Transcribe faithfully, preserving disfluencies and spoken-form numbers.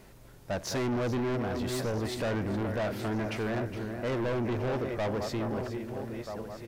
That same living room, as you slowly started to move that furniture in, hey, lo and behold, it probably seemed like